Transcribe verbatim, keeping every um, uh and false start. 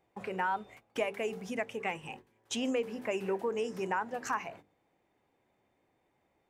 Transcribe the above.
के नाम कैकई भी रखे गए हैं। चीन में भी कई लोगों ने ये नाम रखा है।